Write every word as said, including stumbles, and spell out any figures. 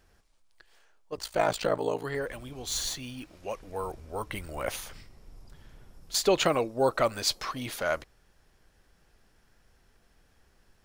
Let's fast travel over here and we will see what we're working with. Still trying to work on this prefab.